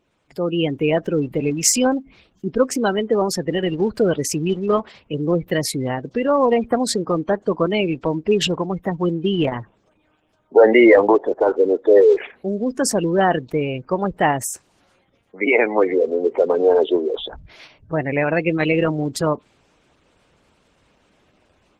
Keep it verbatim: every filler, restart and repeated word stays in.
Historia en teatro y televisión, y próximamente vamos a tener el gusto de recibirlo en nuestra ciudad. Pero ahora estamos en contacto con él. Pompeyo, ¿cómo estás? Buen día. Buen día, un gusto estar con ustedes. Un gusto saludarte. ¿Cómo estás? Bien, muy bien, en esta mañana lluviosa. Bueno, la verdad que me alegro mucho.